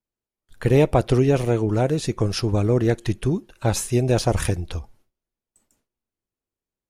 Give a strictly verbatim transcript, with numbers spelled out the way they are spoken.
Crea patrullas regulares y con su valor y actitud asciende a sargento.